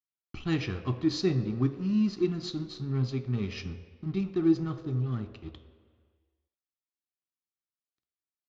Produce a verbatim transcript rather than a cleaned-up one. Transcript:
pleasure of descending with ease, innocence, and resignation. Indeed, there is nothing like it.